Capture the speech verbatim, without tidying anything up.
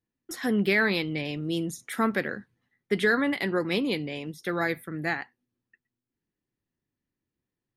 The Hungarian name means "trumpeter"; the German and Romanian names derive from that.